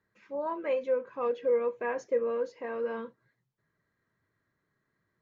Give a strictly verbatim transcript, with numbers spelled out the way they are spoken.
Four major cultural festivals held on